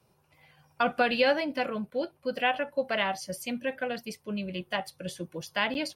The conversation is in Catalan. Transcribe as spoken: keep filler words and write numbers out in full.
El període interromput podrà recuperar-se sempre que les disponibilitats pressupostàries